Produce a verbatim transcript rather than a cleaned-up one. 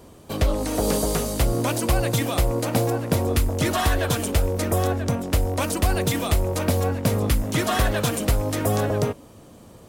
But you wanna give up. Give up the batu. But you wanna give up. Give up the batu.